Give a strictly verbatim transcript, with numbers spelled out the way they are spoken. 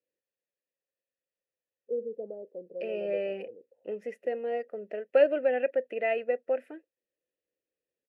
Un sistema de control de la Eh, mecatrónica. un sistema de control. ¿Puedes volver a repetir A y B, porfa?